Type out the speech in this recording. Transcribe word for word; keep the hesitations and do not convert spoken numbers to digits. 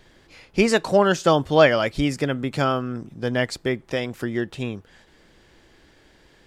He's a cornerstone player. Like, he's going to become the next big thing for your team.